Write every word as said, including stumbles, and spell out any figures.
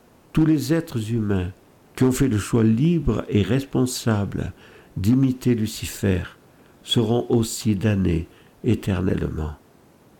Tous les êtres humains qui ont fait le choix libre et responsable d'imiter Lucifer seront aussi damnés éternellement.